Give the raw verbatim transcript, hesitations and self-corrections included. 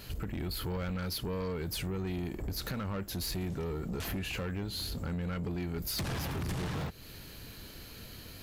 It's pretty useful, and as well, it's really, it's kind of hard to see the, the fuse charges. I mean, I believe it's, it's visible, but